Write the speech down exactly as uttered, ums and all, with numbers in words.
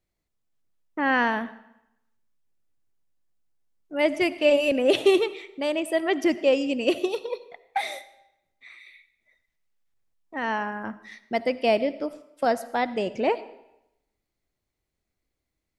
हाँ। मैं झुकेगी नहीं। नहीं नहीं सर, मैं झुकेगी नहीं। हाँ। मैं तो कह रही हूँ तू फर्स्ट पार्ट देख ले।